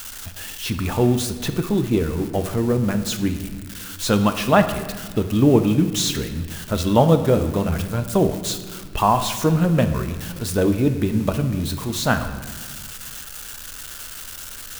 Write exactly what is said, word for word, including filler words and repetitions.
She beholds the typical hero of her romance reading, so much like it that Lord Lutestring has long ago gone out of her thoughts, passed from her memory as though he had been but a musical sound.